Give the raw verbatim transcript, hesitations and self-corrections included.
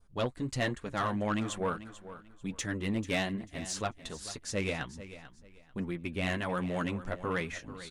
Well content with our morning's work, we turned in again and slept till six a m when we began our morning preparations.